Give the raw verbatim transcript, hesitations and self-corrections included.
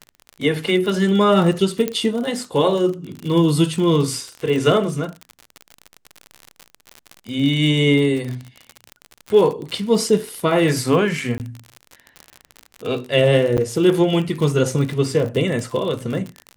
E eu fiquei fazendo uma retrospectiva na escola nos últimos três anos, né? E, pô, o que você faz hoje? É, você levou muito em consideração que você é bem na escola também?